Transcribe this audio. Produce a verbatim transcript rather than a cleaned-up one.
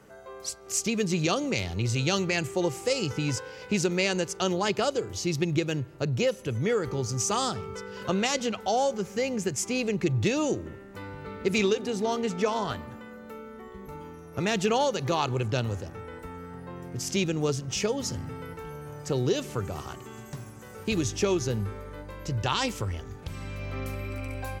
Stephen's a young man. He's a young man full of faith. He's, he's a man that's unlike others. He's been given a gift of miracles and signs. Imagine all the things that Stephen could do if he lived as long as John. Imagine all that God would have done with him. But Stephen wasn't chosen to live for God. He was chosen to die for him.